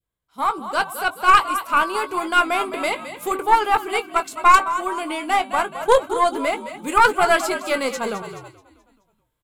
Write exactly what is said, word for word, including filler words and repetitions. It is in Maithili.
हम गत सप्ताह स्थानीय टूर्नामेंट में फुटबॉल रेफरीक पक्षपातपूर्ण निर्णय पर खूब क्रोध में विरोध प्रदर्शित केने छलहुँ।